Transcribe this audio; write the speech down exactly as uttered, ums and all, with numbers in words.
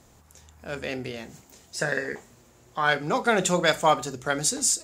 of M B N. So I'm not going to talk about fibre to the premises